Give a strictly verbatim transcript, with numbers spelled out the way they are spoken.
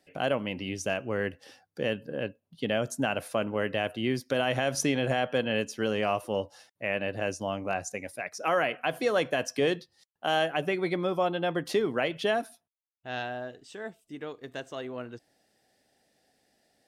I don't mean to use that word, but uh, you know, it's not a fun word to have to use, but I have seen it happen and it's really awful and it has long lasting effects. All right. I feel like that's good. Uh, I think we can move on to number two, right, Jeff? Uh, sure. If you don't, if that's all you wanted to.